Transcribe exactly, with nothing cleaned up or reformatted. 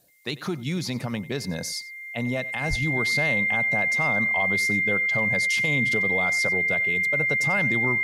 they could use incoming business. And yet, as you were saying at that time, obviously their tone has changed over the last several decades, but at the time they were